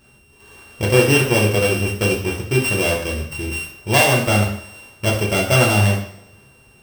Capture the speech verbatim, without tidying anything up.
Ja toi virtuaalitodellisuus perustuu pitkälle alternettiin. Lauantaina jatketaan tämän aiheen